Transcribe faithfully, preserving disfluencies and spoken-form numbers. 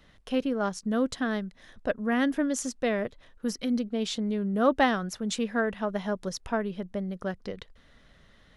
Katy lost no time, but ran for Missus Barrett, whose indignation knew no bounds when she heard how the helpless party had been neglected.